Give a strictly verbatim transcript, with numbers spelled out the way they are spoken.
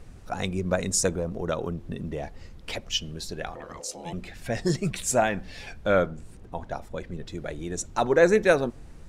eingeben bei Instagram oder unten in der Caption müsste der auch noch als Link verlinkt sein. Ähm, auch da freue ich mich natürlich über jedes Abo. Da seht ihr so